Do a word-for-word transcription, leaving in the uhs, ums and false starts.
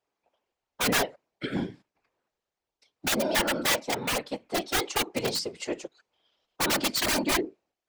Hani benim yanımdayken, marketteyken çok bilinçli bir çocuk. Ama geçen gün